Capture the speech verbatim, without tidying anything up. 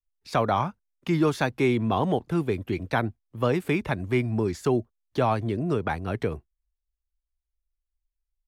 Sau đó, Kiyosaki mở một thư viện truyện tranh với phí thành viên mười xu cho những người bạn ở trường.